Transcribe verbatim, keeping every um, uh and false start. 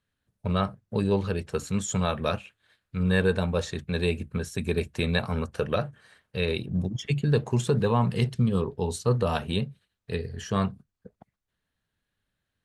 Ona o yol haritasını sunarlar. Nereden başlayıp nereye gitmesi gerektiğini anlatırlar. E, bu şekilde kursa devam etmiyor olsa dahi e, şu an